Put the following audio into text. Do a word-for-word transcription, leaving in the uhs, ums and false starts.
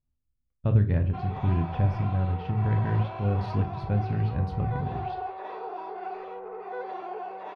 Other gadgets included chassis-mounted shin breakers, oil slick dispensers, and smoke removers.